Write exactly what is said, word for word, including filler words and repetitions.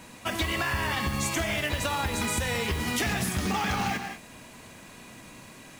Kitty man, straight in his eyes and say, kiss my heart!